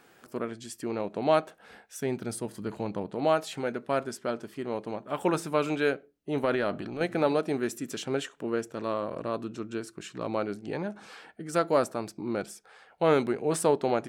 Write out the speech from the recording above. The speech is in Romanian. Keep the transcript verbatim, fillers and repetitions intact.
facturare gestiune automat, să intre în softul de cont automat și mai departe spre alte firme automat. Acolo se va ajunge invariabil. Noi când am luat investiții și am mers și cu povestea la Radu Georgescu și la Marius Ghenea, exact cu asta am mers. Oameni buni, o să automatizăm